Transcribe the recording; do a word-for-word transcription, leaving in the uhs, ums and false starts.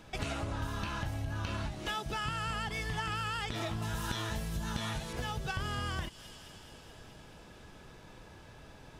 Nobody like you. Nobody.